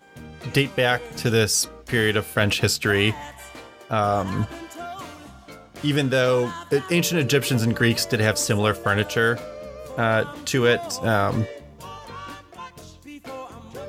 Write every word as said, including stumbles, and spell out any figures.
date back to this period of French history. Um, even though ancient Egyptians and Greeks did have similar furniture uh, to it. Um,